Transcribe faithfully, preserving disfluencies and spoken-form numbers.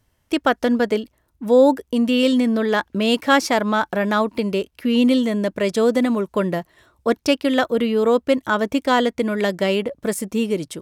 പത്തൊൻപതിൽ വോഗ് ഇന്ത്യയിൽ നിന്നുള്ള മേഘ ശർമ്മ റണൗട്ടിൻ്റെ ക്വീനിൽ നിന്ന് പ്രചോദനമുൾക്കൊണ്ട് ഒറ്റയ്ക്കുള്ള ഒരു യൂറോപ്യൻ അവധിക്കാലത്തിനുള്ള ഗൈഡ് പ്രസിദ്ധീകരിച്ചു.